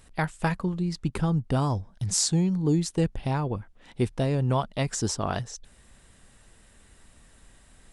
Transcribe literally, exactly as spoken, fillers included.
Our faculties become dull and soon lose their power if they are not exercised.